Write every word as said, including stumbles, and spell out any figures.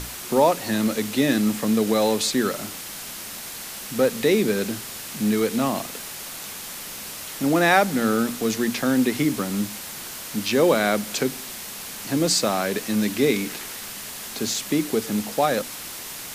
brought him again from the well of Sirah. But David knew it not. And when Abner was returned to Hebron, Joab took him aside in the gate to speak with him quietly.